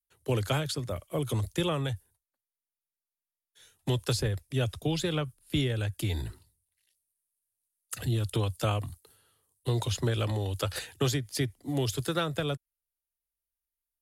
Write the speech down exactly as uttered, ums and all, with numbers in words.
puoli kahdeksalta alkanut tilanne, mutta se jatkuu siellä vieläkin. Ja tuota, onkos meillä muuta? No sit, sit muistutetaan tällä